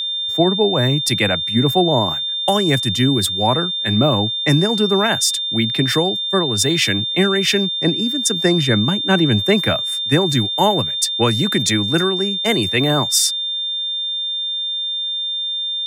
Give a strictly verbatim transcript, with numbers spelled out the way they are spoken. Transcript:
Affordable way to get a beautiful lawn. All you have to do is water and mow, and they'll do the rest. Weed control, fertilization, aeration, and even some things you might not even think of. They'll do all of it, while you can do literally anything else.